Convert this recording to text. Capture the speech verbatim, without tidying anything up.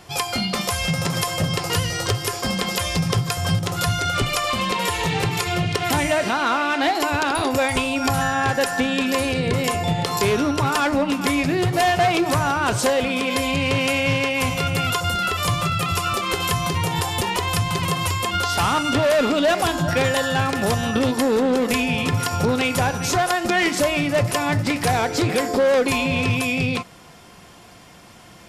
அழகான ஆவணி மாதத்திலே பெருமாளும் திருநடை வாசலிலே சான்றோர்குல மக்கள் எல்லாம் ஒன்று கூடி உனை தரிசனங்கள் செய்த காட்சி காட்சிகள் கோடி